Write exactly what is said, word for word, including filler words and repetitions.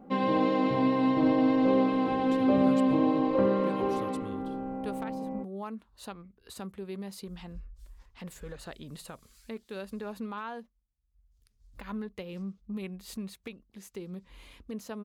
Det var faktisk moren, som, som blev ved med at sige, at han, han føler sig ensom. Ikke? Det var sådan, det var sådan en meget gammel dame med en sådan spinkel stemme, men som